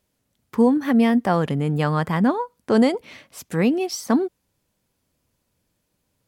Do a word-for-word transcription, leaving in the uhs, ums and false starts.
봄 하면 떠오르는 영어 단어 또는 Spring is some